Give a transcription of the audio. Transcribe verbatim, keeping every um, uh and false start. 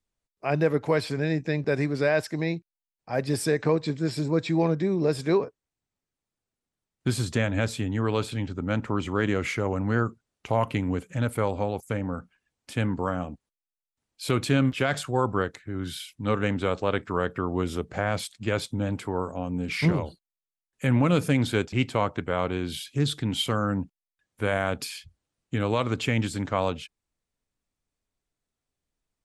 I never questioned anything that he was asking me. I just said, Coach, if this is what you want to do, let's do it. This is Dan Hesse, and you were listening to the Mentors Radio Show, and we're talking with N F L Hall of Famer Tim Brown. So, Tim, Jack Swarbrick, who's Notre Dame's athletic director, was a past guest mentor on this show. Mm. And one of the things that he talked about is his concern that, you know, a lot of the changes in college